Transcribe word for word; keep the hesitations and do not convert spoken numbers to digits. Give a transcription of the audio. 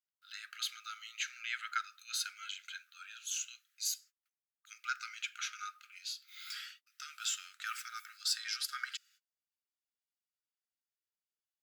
leio aproximadamente um livro a cada duas semanas de empreendedorismo, sou completamente apaixonado por isso. Então, pessoal, eu quero falar para vocês justamente